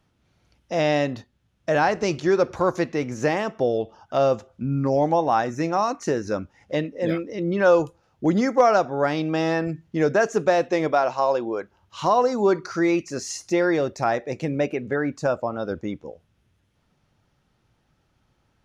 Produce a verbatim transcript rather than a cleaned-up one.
And, and I think you're the perfect example of normalizing autism. And, and, yeah. and, you know, when you brought up Rain Man, you know, that's the bad thing about Hollywood. Hollywood creates a stereotype and can make it very tough on other people.